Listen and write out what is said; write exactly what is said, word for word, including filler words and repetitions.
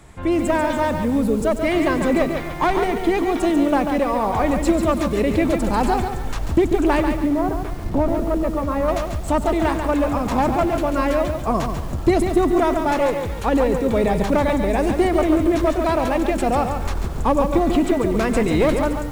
पि जहाँ जहाँ भ्युज हुन्छ त्यही जान्छ के अहिले के को चाहिँ मुला के रे अहिले च्याउ चर्चा धेरै के को छ थाहा छ टिकटक लाइभ स्ट्रिमर करोड कसले कमायो सत्तरी लाख कसले घर कसले बनायो त्यस त्यो कुराको बारे अहिले त्यो भइरहेछ कुराकानी भइरहेछ त्यही भएर लुट्ने पत्रकारहरूलाई के छ र अब त्यो खिच्यो भने मान्छेले हेर्छन्